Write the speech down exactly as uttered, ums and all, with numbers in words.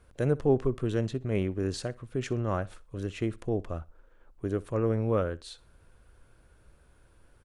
Then the pauper presented me with the sacrificial knife of the chief pauper, with the following words: